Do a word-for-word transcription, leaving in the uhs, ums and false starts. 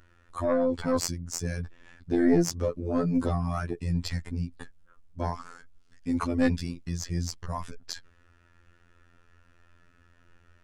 Karl Tausig said, "There is but one God in technique. Bach, in Clementi, is his prophet."